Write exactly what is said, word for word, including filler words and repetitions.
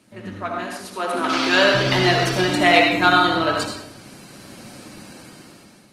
The prognosis was not good, and that it was going to take not only one of